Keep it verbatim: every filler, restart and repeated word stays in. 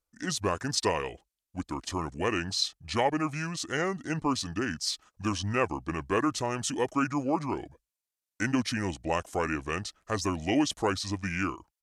is back in style. With the return of weddings, job interviews, and in-person dates, there's never been a better time to upgrade your wardrobe. Indochino's Black Friday event has their lowest prices of the year,